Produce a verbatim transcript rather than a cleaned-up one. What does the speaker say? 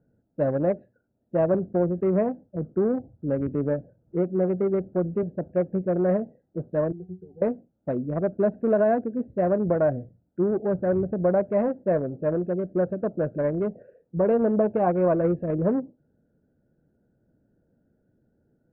Seven x, seven positive है और to negative है, एक नेगेटिव एक पॉजिटिव सब्ट्रैक्ट ही करना है, तो सेवन में से टू गए फाइव। यहाँ पे प्लस टू लगाया क्योंकि सेवन बड़ा है, टू और सेवन में से बड़ा क्या है सेवन, सेवन के आगे प्लस है तो प्लस लगाएंगे, बड़े नंबर के आगे वाला ही साइन हम